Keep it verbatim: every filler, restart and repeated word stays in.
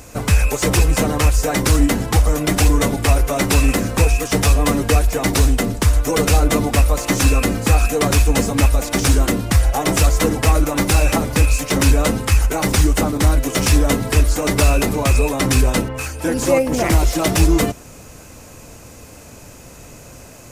واسه تو میزنم هر سگ تویی مهم می برورم و پرپر کنی کاش بشه فقط منو درکم کنی دور قلبم و قفص کشیدم سخته برای تو واسم نفس کشیدن هنوز هست رو قلبم ته هر تکسی که میرن رفتی و تم مرگ و کشیدن تکسات بله تو عذابم میدن تکسات میشن هر شب برور